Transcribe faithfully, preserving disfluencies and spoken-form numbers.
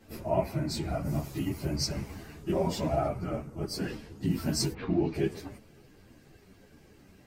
offense, you have enough defense, and you also have the, let's say, defensive toolkit